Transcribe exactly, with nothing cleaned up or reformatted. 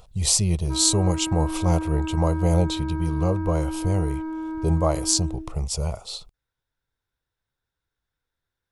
You see, it is so much more flattering to my vanity to be loved by a fairy than by a simple princess.